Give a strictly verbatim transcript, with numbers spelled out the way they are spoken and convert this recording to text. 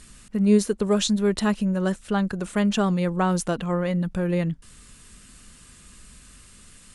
The news that the Russians were attacking the left flank of the French army aroused that horror in Napoleon.